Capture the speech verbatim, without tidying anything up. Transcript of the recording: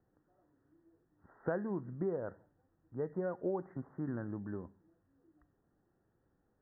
салют сбер я тебя очень сильно люблю